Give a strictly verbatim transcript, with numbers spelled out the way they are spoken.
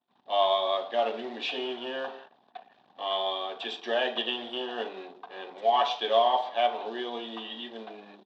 Uh, got a new machine here. Uh, just dragged it in here and, and washed it off. Haven't really even